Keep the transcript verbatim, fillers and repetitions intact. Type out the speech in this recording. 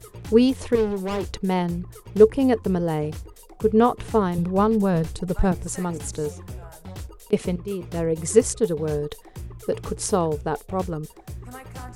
We three white men, looking at the Malay, could not find one word to the purpose amongst us. If indeed there existed a word that could solve that problem,